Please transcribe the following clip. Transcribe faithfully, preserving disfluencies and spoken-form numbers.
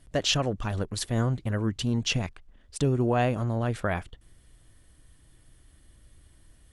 That shuttle pilot was found in a routine check, stowed away on the life raft.